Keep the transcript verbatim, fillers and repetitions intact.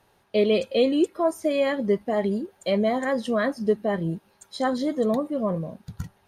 Elle est élue conseillère de Paris et maire adjointe de Paris, chargée de l'environnement.